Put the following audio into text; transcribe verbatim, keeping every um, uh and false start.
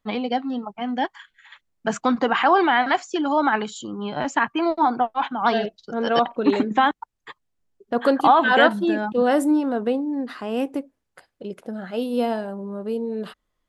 انا ايه اللي جابني المكان ده؟ بس كنت بحاول مع نفسي اللي هو معلش يعني ساعتين وهنروح نعيط. طيب هنروح كلنا. فاهمة؟ لو كنتي اه بتعرفي بجد. توازني ما بين حياتك الاجتماعية وما بين